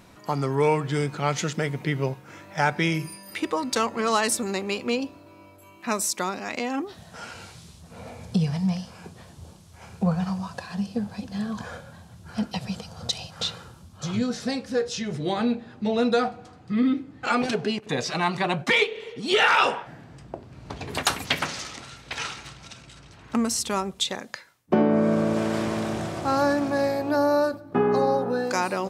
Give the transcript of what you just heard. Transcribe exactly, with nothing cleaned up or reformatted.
On the road, doing concerts, making people happy. People don't realize when they meet me how strong I am. You and me, we're gonna walk out of here right now, and everything will change. Do you think that you've won, Melinda? Hmm? I'm gonna beat this, and I'm gonna beat you! I'm a strong chick. I may not always God only